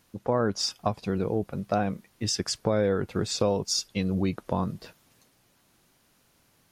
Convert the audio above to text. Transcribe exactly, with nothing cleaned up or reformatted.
Departs after the open time is expired results in weak bond.